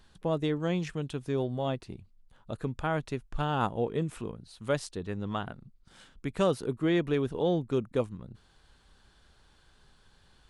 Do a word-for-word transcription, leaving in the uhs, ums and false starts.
by the arrangement of the Almighty, a comparative power or influence vested in the man, because, agreeably with all good government,